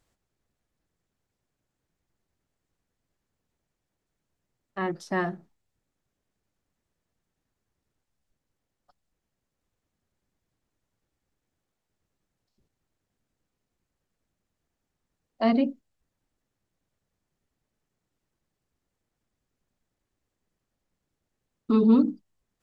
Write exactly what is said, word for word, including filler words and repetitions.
अच्छा। अरे। हम्म।